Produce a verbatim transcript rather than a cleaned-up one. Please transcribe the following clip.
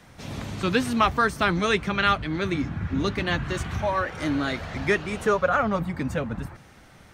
So this is my first time really coming out and really looking at this car in like good detail, but I don't know if you can tell, but this